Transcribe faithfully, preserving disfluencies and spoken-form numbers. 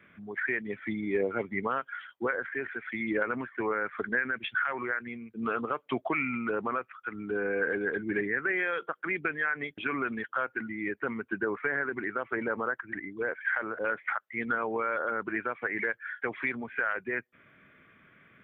ثانيه في غرديما والثالثه في على مستوى فرنانه باش نحاولوا يعني نغطوا كل مناطق الولايه. هذه تقريبا يعني جل النقاط اللي تم التداول فيها، هذا بالاضافه الى مراكز الايواء في حال استحقينا، وبالاضافه الى توفير مساعدات